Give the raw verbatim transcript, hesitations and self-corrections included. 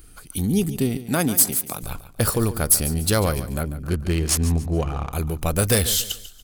i nigdy na nic nie wpada. Echolokacja nie działa jednak, gdy jest mgła albo pada deszcz.